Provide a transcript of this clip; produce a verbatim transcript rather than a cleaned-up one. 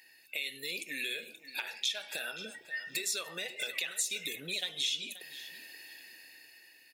est né le à Chatham, désormais un quartier de Miramichi,